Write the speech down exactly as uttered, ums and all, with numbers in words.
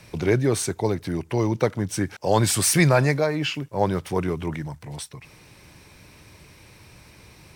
Odredio se kolektiv u toj utakmici, a oni su svi na njega išli, a on je otvorio drugima prostor.